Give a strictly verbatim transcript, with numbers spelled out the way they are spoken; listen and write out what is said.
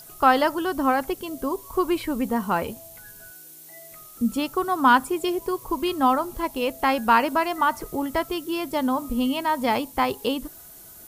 কয়লাগুলো ধরাতে কিন্তু খুবই সুবিধা হয়। যে কোনো মাছই যেহেতু খুবই নরম থাকে, তাই বারে বারে মাছ উল্টাতে গিয়ে যেন ভেঙে না যায়, তাই এই